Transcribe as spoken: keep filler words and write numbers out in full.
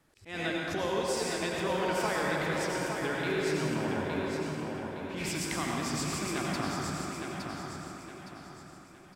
And then close and throw them in a fire because there is no more. Peace has come. This is cleanup time.